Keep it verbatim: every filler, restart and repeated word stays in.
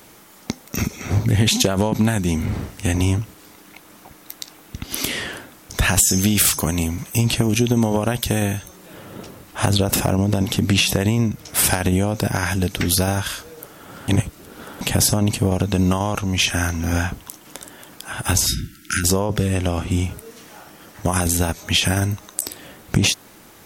بهش جواب ندیم، یعنی تصویف کنیم. این که وجود مبارک حضرت فرمودن که بیشترین فریاد اهل دوزخ اینه کسانی که وارد نار میشن و از عذاب الهی معذب میشن، بیشتر